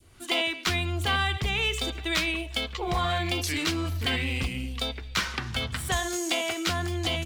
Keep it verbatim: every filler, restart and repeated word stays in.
Day brings our days to three. One, two, three. Sunday, Monday.